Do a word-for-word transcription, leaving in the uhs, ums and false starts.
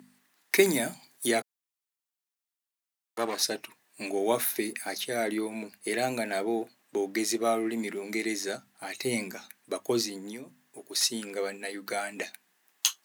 Kenya ya basatu ng'owaffe akyali omu era nga nabo boogezi ba lulimi Lungereza ate nga bakozi nnyo okusinga Bannayuganda.